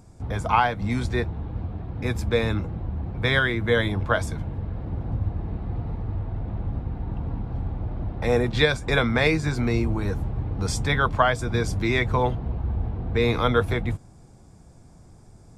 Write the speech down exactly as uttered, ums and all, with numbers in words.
as I've used it, it's been very, very impressive. And it just, it amazes me with the sticker price of this vehicle being under fifty.